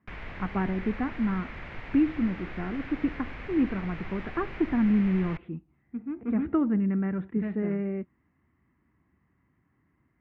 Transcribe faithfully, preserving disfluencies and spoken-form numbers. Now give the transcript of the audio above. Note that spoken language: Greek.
απαραίτητα να πείσουμε τους άλλους ότι αυτή είναι η πραγματικότητα, άσχετα αν είναι ή όχι. Mm-hmm, και mm-hmm. αυτό δεν είναι μέρος της... Ε,